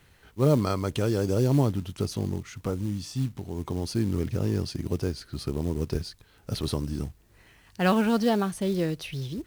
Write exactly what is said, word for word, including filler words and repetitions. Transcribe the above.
Voilà, ma, ma carrière est derrière moi de toute façon, donc je ne suis pas venu ici pour commencer une nouvelle carrière, c'est grotesque, ce serait vraiment grotesque, à soixante-dix ans. Alors aujourd'hui à Marseille, tu y vis.